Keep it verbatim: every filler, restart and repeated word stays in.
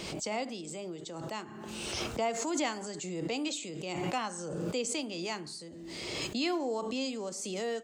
在地认为较大。该副将是剧本的修改，更是对新的样式。有我比如十二